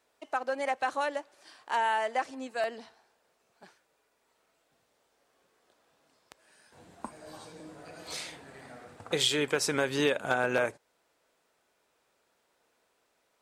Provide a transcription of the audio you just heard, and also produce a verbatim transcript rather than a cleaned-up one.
par donner la parole à Larry Nivel. J'ai passé ma vie à la